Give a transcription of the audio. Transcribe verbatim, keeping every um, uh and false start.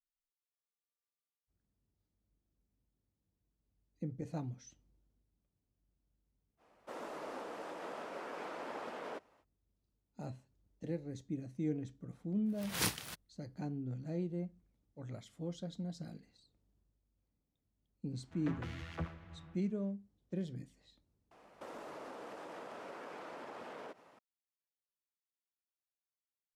Empezamos. Haz tres respiraciones profundas, sacando el aire por las fosas nasales. Inspiro, expiro tres veces.